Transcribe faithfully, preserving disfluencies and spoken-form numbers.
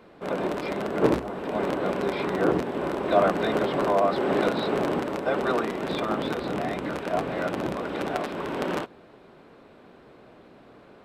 But in June we're pointing up this year. Got our fingers crossed because that really serves as an anchor down there at the